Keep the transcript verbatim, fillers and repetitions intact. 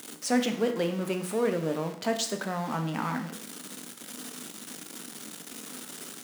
Sergeant Whitley, moving forward a little, touched the colonel on the arm.